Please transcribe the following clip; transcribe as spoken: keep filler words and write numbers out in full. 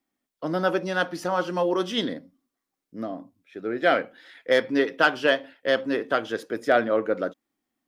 Ona nawet nie napisała, że ma urodziny. No, się dowiedziałem. Także, także specjalnie Olga dla